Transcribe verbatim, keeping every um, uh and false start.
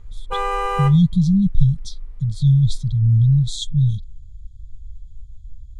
Mike is in the pit, exhausted and running with sweat.